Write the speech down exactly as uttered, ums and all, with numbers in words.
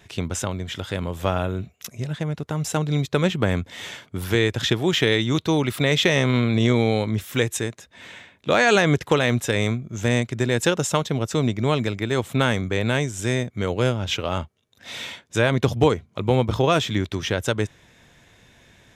בסאונדים שלכם, אבל יהיה לכם את אותם סאונדים להשתמש בהם. ותחשבו שיוטו לפני שהם נהיו מפלצת, לא היה להם את כל האמצעים, וכדי לייצר את הסאונד שהם רצו, הם ניגנו על גלגלי אופניים. בעיניי זה מעורר השראה. זה היה מתוך בוי, אלבום הבכורה של יוטו, שיצא ב...